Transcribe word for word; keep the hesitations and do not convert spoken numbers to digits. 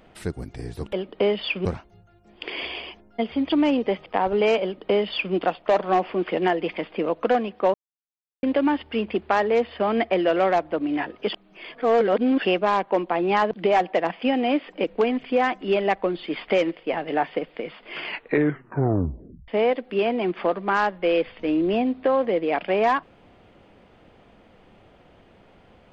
frecuentes, doctora? Es el síndrome irritable es un trastorno funcional digestivo crónico. Los síntomas principales son el dolor abdominal. Es un dolor que va acompañado de alteraciones, frecuencia y en la consistencia de las heces. Ser bien en forma de estreñimiento, de diarrea.